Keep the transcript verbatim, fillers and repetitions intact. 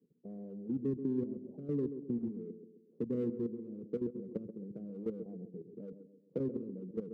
Um, we did the uh, pilot studio for those living on a station across the entire world, honestly. Like, those are like great.